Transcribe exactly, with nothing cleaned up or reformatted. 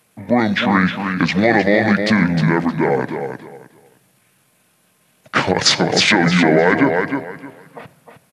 Braintree is one of only two who never died. God, so I'll show you Elijah.